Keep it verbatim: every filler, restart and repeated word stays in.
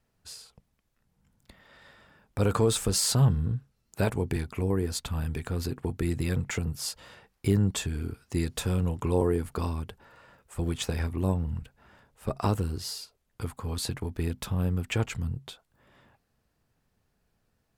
But of course, for some, that will be a glorious time because it will be the entrance into the eternal glory of God for which they have longed. For others, of course, it will be a time of judgment.